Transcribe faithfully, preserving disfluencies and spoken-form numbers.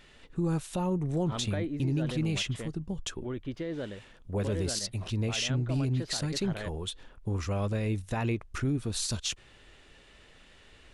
who are found wanting in an inclination for the bottle, whether this inclination be an exciting cause or rather a valid proof of such